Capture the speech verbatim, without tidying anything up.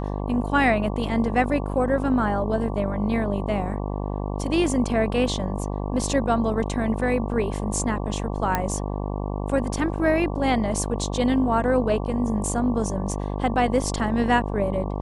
inquiring at the end of every quarter of a mile whether they were nearly there. To these interrogations, Mister Bumble returned very brief and snappish replies, for the temporary blandness which gin and water awakens in some bosoms had by this time evaporated,